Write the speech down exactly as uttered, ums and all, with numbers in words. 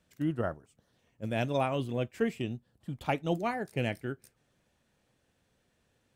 screwdrivers. And that allows an electrician to tighten a wire connector